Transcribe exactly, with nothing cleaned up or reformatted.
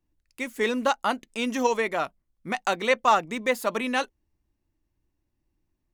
ਕਿ ਫ਼ਿਲਮ ਦਾ ਅੰਤ ਇੰਝ ਹੋਵੇਗਾ। ਮੈਂ ਅਗਲੇ ਭਾਗ ਦੀ ਬੇਸਬਰੀ ਨਾਲ